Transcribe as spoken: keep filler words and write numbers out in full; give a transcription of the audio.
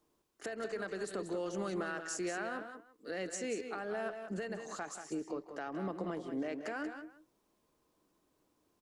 Φέρνω και ένα παιδί στον κόσμο, είμαι άξια, έτσι, αλλά δεν έχω χάσει τη θηλυκότητά μου, είμαι ακόμα γυναίκα.